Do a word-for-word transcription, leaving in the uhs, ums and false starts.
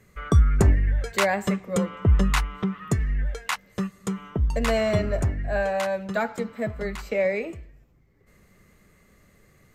Jurassic World. And then um, Doctor Pepper Cherry.